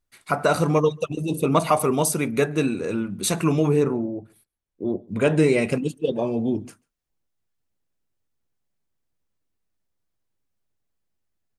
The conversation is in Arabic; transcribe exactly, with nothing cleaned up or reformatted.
حتى اخر مره وانت نازل في المتحف المصري بجد ال... ال... شكله مبهر و... وبجد يعني كان نفسي ابقى موجود.